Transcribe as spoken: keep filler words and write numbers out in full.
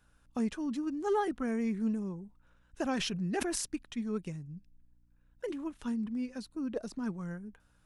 I told you in the library, you know, that I should never speak to you again, and you will find me as good as my word.